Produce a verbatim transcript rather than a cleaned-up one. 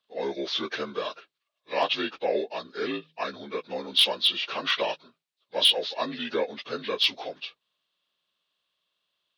Euro für Kemberg. Radwegbau an L hundertneunundzwanzig kann starten, was auf Anlieger und Pendler zukommt.